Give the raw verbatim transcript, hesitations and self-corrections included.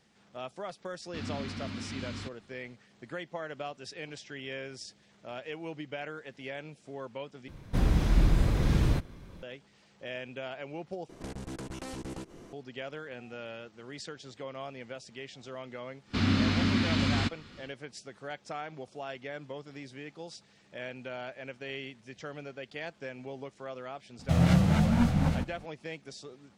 Uh, for us personally, it's always tough to see that sort of thing. The great part about this industry is uh, it will be better at the end for both of the and uh, and we'll pull pull together, and the the research is going on, the investigations are ongoing, and we'll figure out what happened. And if it's the correct time, we'll fly again both of these vehicles, and uh, and if they determine that they can't, then we'll look for other options down the road. I definitely think this